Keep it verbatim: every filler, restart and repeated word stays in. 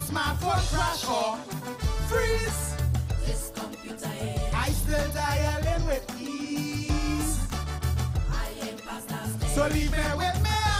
Smartphone crash or freeze. This computer is. I still dialing with ease. I ain't past that stage. So leave it with me.